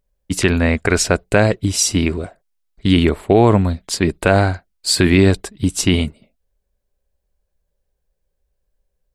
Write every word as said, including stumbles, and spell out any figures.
Удивительная красота и сила, ее формы, цвета, свет и тени.